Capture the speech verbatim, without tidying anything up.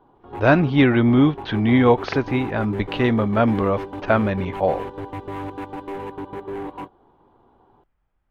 Then he removed to New York City and became a member of Tammany Hall.